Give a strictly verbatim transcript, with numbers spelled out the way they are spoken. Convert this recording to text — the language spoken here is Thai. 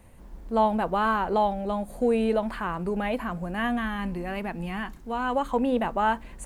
ลองแบบว่าลองลองคุยลองถามดูไหมถามหัวหน้างานหรืออะไรแบบนี้ว่าว่าเขามีแบบว่า